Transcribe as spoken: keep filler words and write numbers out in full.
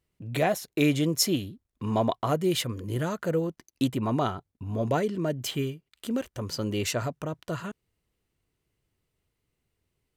Gas agency मम आदेशं निराकरोत् इति मम मोबैल् मध्ये किमर्थं सन्देशः प्राप्तः?